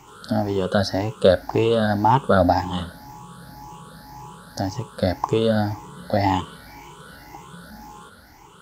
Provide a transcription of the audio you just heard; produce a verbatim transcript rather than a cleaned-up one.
À, bây giờ ta sẽ kẹp cái mát vào bàn này. Ta sẽ kẹp cái que hàn.